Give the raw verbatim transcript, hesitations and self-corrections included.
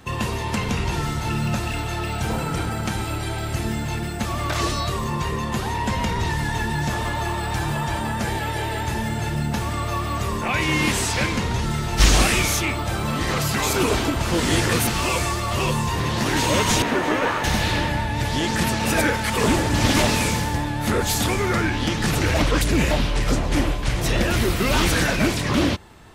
行くぞ。